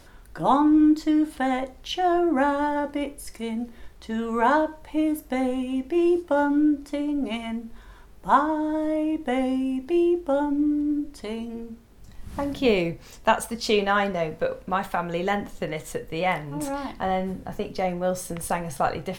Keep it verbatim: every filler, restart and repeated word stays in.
Gone to fetch a rabbit skin to wrap his baby bunting in. Bye, baby bunting. Thank you. That's the tune I know, but my family lengthened it at the end. Oh, right. And then I think Jane Wilson sang a slightly different